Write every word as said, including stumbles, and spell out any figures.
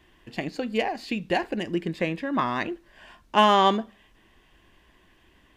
change. So yes, she definitely can change her mind. Um,